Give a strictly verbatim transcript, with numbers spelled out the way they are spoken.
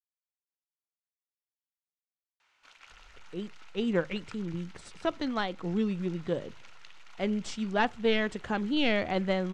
eight, eight or eighteen weeks, something like really, really good. And she left there to come here, and then